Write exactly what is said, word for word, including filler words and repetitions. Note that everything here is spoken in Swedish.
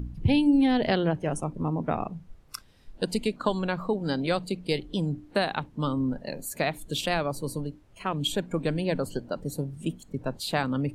pengar eller att göra saker man mår bra av? Jag tycker kombinationen. Jag tycker inte att man ska eftersträva så som vi kanske programmerade oss lite. Att det är så viktigt att tjäna mycket